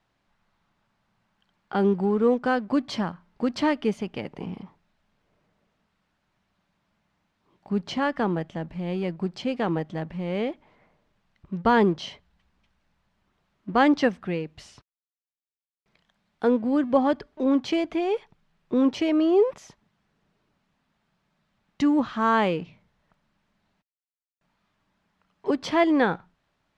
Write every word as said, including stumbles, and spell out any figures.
अंगूरों का गुच्छा, गुच्छा किसे कहते हैं? गुच्छा का मतलब है या गुच्छे का मतलब है बंच, बंच ऑफ ग्रेप्स। अंगूर बहुत ऊंचे थे, ऊंचे मीन्स टू हाई। उछलना,